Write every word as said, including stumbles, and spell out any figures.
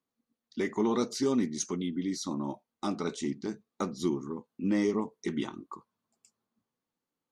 Le colorazioni disponibili sono antracite, azzurro, nero e bianco.